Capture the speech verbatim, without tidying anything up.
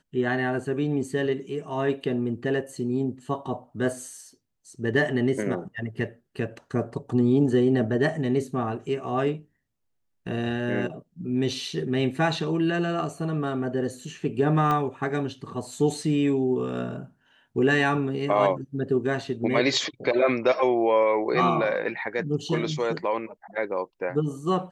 يعني على سبيل المثال الاي اي كان من ثلاث سنين فقط بس بدأنا نسمع، مم. يعني كت- كت- كتقنيين زينا بدأنا نسمع على الاي اي. مم. آه مش ما ينفعش اقول لا لا لا اصل انا ما ما درستوش في الجامعة وحاجة مش تخصصي و... ولا يا عم اي اي اه، ما توجعش دماغي. وماليش في الكلام ده و... وايه ال- اه الحاجات دي، مش كل شويه يطلعوا لنا بحاجه وبتاع. بالظبط.